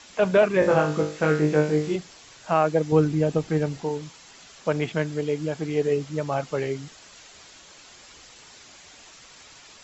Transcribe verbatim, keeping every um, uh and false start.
तब डर रहता था हमको सर टीचर से कि हाँ अगर बोल दिया तो फिर हमको पनिशमेंट मिलेगी या फिर ये रहेगी या मार पड़ेगी।